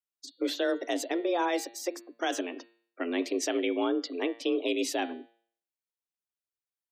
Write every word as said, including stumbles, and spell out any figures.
who served as M B I's sixth president from nineteen seventy-one to nineteen eighty-seven.